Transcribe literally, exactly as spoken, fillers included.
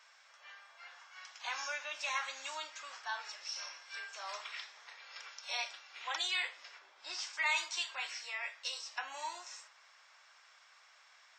And we're going to have a new improved Bowser. So here we go. Uh, one of your, this flying kick right here is a move